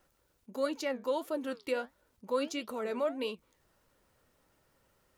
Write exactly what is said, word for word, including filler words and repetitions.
गोंयचें गोफ नृत्य, गोंयची घोडेमोडणी